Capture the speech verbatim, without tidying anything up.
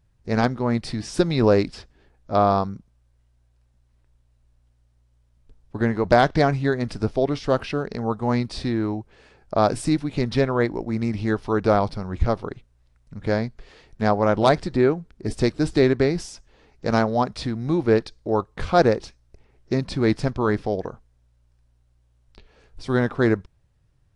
and I'm going to simulate. Um, we're going to go back down here into the folder structure, and we're going to uh, see if we can generate what we need here for a dial tone recovery. Okay. Now what I'd like to do is take this database, and I want to move it or cut it into a temporary folder. So we're going to create a